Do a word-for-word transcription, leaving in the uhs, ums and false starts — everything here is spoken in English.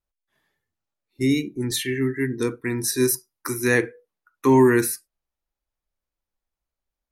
He instituted the Prince's Czartoryski.